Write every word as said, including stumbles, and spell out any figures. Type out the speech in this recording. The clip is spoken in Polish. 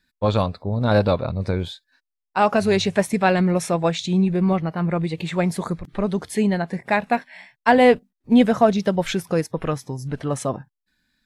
w porządku, no ale dobra, no to już... A okazuje się festiwalem losowości i niby można tam robić jakieś łańcuchy produkcyjne na tych kartach, ale nie wychodzi to, bo wszystko jest po prostu zbyt losowe.